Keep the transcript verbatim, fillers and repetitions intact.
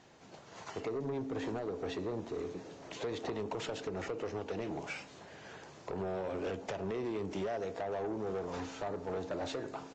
Me quedé muy impresionado, presidente. Ustedes tienen cosas que nosotros no tenemos, como el carnet de identidad de cada uno de los árboles de la selva.